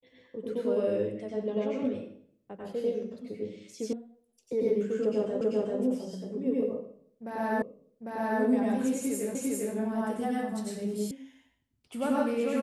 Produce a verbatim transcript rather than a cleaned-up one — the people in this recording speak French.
autour, heu, du tableau de l'argent, mais après je pense que si il y avait plus aucun tabou aucun tabou, enfin, ça serait beaucoup mieux, quoi. Bah bah, oui, mais après, tu sais, c'est vrai c'est vraiment atteignable quand tu réfléchis. Tu vois, pour les gens